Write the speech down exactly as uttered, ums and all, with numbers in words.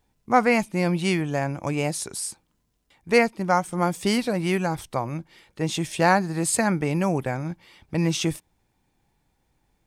Vad vet ni om julen och Jesus? Vet ni varför man firar julafton den tjugofjärde december i Norden, men den tjugofjärde